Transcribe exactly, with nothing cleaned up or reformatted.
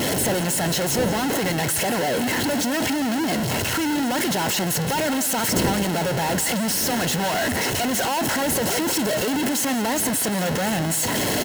Setting essentials, you're wrong for your next getaway. Like European linen, premium luggage options, buttery soft Italian leather bags, and so much more. And it's all priced at fifty to eighty percent less than similar brands.